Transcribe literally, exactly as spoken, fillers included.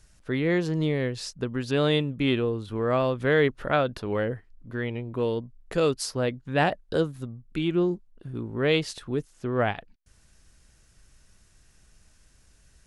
For years and years, the Brazilian Beatles were all very proud to wear green and gold coats like that of the beetle who raced with the rat.